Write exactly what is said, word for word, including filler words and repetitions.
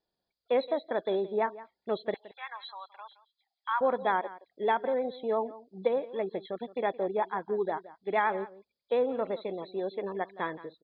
Esta estrategia nos permite a nosotros abordar la prevención de la infección respiratoria aguda, grave, en los recién nacidos y en los lactantes.